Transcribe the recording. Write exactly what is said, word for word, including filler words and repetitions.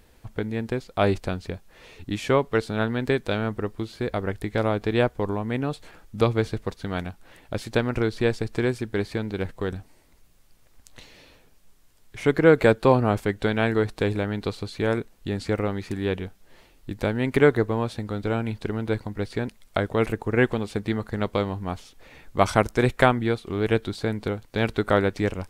pendientes a distancia. Y yo personalmente también me propuse a practicar la batería por lo menos dos veces por semana. Así también reducía ese estrés y presión de la escuela. Yo creo que a todos nos afectó en algo este aislamiento social y encierro domiciliario. Y también creo que podemos encontrar un instrumento de descompresión al cual recurrir cuando sentimos que no podemos más. Bajar tres cambios, volver a tu centro, tener tu cable a tierra,